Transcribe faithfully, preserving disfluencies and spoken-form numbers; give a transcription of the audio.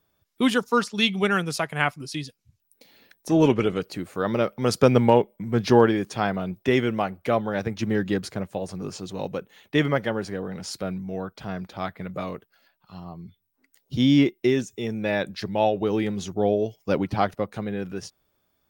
Who's your first league winner in the second half of the season? It's a little bit of a twofer. I'm gonna I'm gonna spend the mo- majority of the time on David Montgomery. I think Jahmyr Gibbs kind of falls into this as well, but David Montgomery is the guy we're gonna spend more time talking about. Um, he is in that Jamal Williams role that we talked about coming into this